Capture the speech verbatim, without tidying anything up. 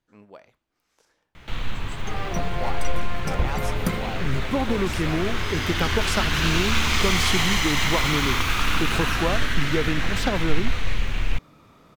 way. Le port de Loquemo était un port sardinier comme celui de Douarnenez. Autrefois, il y avait une conserverie